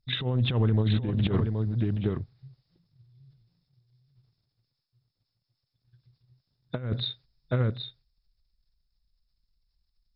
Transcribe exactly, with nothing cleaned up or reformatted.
Şu an iki havalimanı diyebiliyorum. diyebiliyorum. Evet. Evet.